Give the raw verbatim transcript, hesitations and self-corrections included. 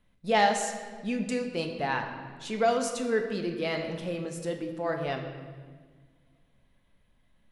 Yes, you do think that. She rose to her feet again and came and stood before him.